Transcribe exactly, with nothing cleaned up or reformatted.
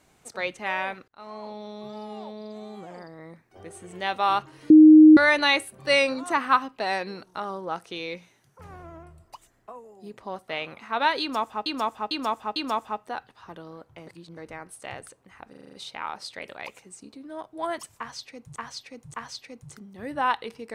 Spray tan. Oh no. This is never a nice thing to happen. Oh, Lucky. You poor thing. How about you mop up, you mop up, you mop up, you mop up that puddle and you can go downstairs and have a shower straight away because you do not want Astrid, Astrid, Astrid to know that if you're going